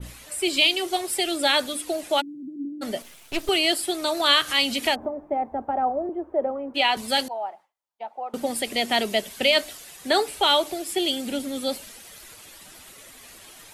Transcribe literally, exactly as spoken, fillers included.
oxigênio vão ser usados conforme a demanda, e por isso não há a indicação certa para onde serão enviados agora. De acordo com o secretário Beto Preto, não faltam cilindros nos hospitais.